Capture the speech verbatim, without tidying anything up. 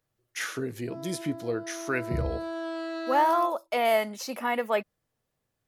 trivial. These people are trivial. Well, and she kind of like